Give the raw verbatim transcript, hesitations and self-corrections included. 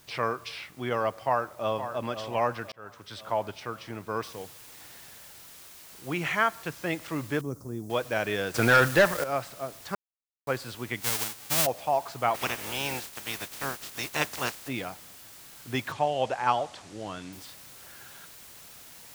church. We are a part of a much larger church, which is called the Church Universal. We have to think through biblically what that is. And there are different uh, uh, tons of places we could go when Paul talks about what it means to be the church, the ecclesia, the called out ones.